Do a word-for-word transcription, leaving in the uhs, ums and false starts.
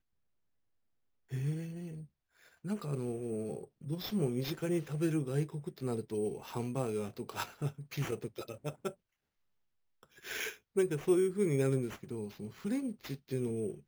へえ。なんかあの、どうしても身近に食べる外国となると、ハンバーガーとかピザとかなんかそういう風になるんですけど、そのフレンチっていうのを